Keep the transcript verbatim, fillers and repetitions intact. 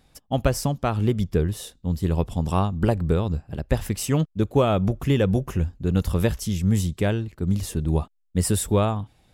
en passant par les Beatles, dont il reprendra Blackbird à la perfection, de quoi boucler la boucle de notre vertige musical comme il se doit. Mais ce soir,